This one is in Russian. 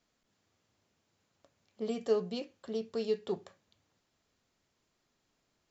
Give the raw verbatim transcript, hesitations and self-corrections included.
литл биг клипы ютуб